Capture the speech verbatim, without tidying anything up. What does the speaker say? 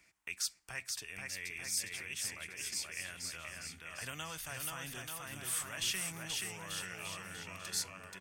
expect in a, in a situation like this, and um, I don't know if I find it refreshing or, or, or